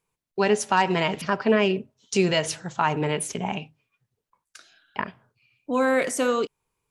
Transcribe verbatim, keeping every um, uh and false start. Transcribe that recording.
what is five minutes? How can I do this for five minutes today? Yeah. Or so